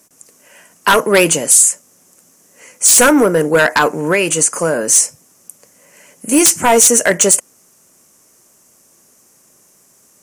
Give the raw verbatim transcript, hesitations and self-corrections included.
Outrageous. Some women wear outrageous clothes. These prices are just